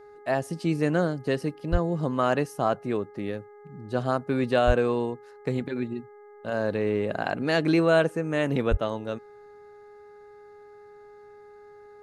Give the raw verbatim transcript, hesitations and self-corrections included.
ऐसी चीजें ना, जैसे कि ना वो हमारे साथ ही होती है, जहाँ पे भी जा रहे हो, कहीं पे भी जी- अरे यार, मैं अगली बार से मैं नहीं बताऊंगा।